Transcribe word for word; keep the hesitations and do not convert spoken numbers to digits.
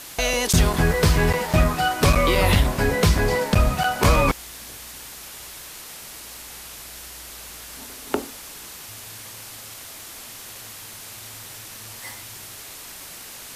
It's you. Yeah.